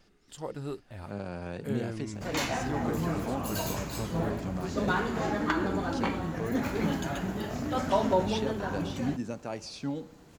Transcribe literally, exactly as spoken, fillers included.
tror jeg det hed. Ja. Euh, mais en fait, ça si on comprend que c'est un peu du mariage, des interactions